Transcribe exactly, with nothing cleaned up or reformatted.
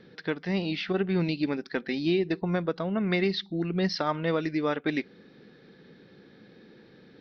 करते हैं, ईश्वर भी उन्हीं की मदद करते हैं। ये देखो मैं बताऊं ना, मेरे स्कूल में सामने वाली दीवार पे लिख